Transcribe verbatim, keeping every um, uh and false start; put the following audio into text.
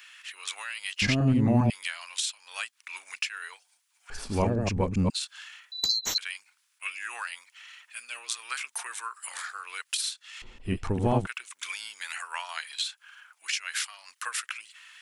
She was wearing a trendy morning gown of some light blue material with large buttons, alluring, and there was a little quiver of her lips, a provocative gleam in her eyes, which I found perfectly